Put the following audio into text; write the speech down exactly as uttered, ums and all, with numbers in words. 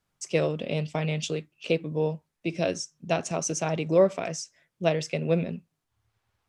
skilled and financially capable because that's how society glorifies lighter skinned women.